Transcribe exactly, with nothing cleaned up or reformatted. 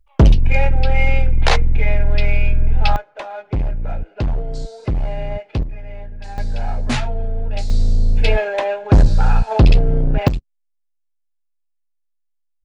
Chicken wing, chicken wing, hot dog and bologna, chicken and macaroni, chillin' with my homie.